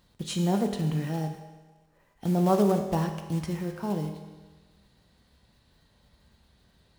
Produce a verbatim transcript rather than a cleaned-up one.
but she never turned her head, and the mother went back into her cottage.